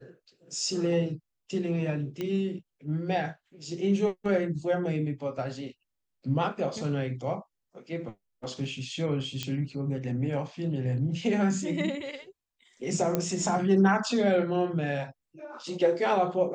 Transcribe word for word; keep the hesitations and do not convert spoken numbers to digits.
C'est les téléréalités, mais j'ai- j'aurais vraiment aimé partager ma personne avec toi, ok? Parce que je suis sûr, je suis celui qui regarde les meilleurs films et les meilleures séries. Et ça, c'est- ça vient naturellement, mais j'ai quelqu'un à la, por-